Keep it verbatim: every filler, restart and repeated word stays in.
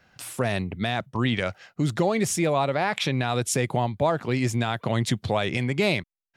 friend, Matt Breida, who's going to see a lot of action now that Saquon Barkley is not going to play in the game.